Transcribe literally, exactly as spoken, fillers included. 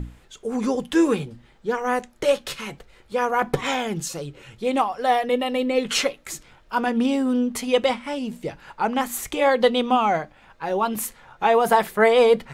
It's all you're doing. You're a dickhead. You're a pansy. You're not learning any new tricks. I'm immune to your behaviour. I'm not scared anymore. I once, I was afraid.